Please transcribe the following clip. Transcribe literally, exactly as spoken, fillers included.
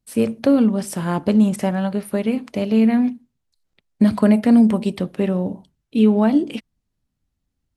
¿cierto? El WhatsApp, el Instagram, lo que fuere, Telegram, nos conectan un poquito, pero igual